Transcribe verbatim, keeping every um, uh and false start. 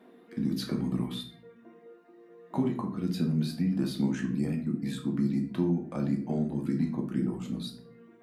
Ljudska modrost. Kolikokrat se nam zdi, da smo v življenju izgubili to ali ono veliko priložnost,